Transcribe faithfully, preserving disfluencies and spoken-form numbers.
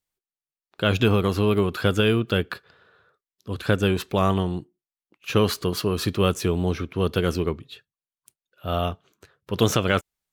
každého rozhovoru odchádzajú, tak odchádzajú s plánom, čo s tou svojou situáciou môžu tu a teraz urobiť. A potom sa vracajú